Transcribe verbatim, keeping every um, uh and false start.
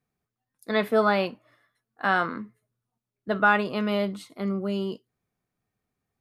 And I feel like um, the body image and weight